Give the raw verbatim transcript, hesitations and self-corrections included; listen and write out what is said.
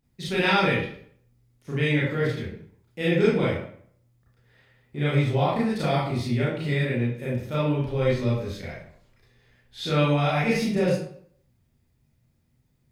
He's been outed for being a Christian in a good way. You know, he's walking the talk. He's a young kid, and, and fellow employees love this guy. So uh, I guess he does